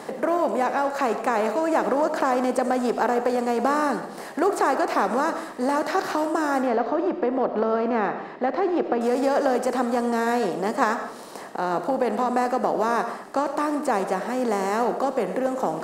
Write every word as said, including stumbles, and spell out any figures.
รูปอยากเอาไข่ไก่เขาอยากรู้ว่าใครเนี่ยจะมาหยิบอะไรไปยังไงบ้างลูกชายก็ถามว่าแล้วถ้าเขามาเนี่ยแล้วเขาหยิบไปหมดเลยเนี่ยแล้วถ้าหยิบไปเยอะๆเลยจะทำยังไงนะคะผู้เป็นพ่อแม่ก็บอกว่าก็ตั้งใจจะให้แล้วก็เป็นเรื่องของ